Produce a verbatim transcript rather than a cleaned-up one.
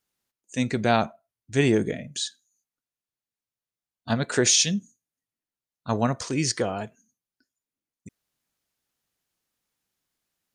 think about video games. I'm a Christian. I want to please God.